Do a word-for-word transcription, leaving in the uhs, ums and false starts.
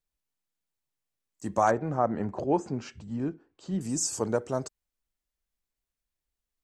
Die beiden haben im großen Stil Kiwis von der Plantage